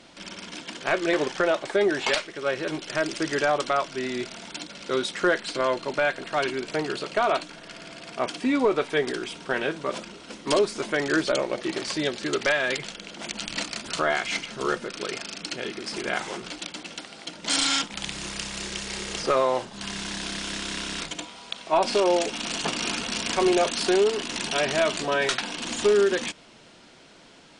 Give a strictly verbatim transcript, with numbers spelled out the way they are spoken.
I haven't been able to print out the fingers yet because I hadn't, hadn't figured out about the those tricks, and I'll go back and try to do the fingers. I've got a, a few of the fingers printed, but most of the fingers, I don't know if you can see them through the bag, crashed horrifically. Yeah, you can see that one. So, also coming up soon, I have my third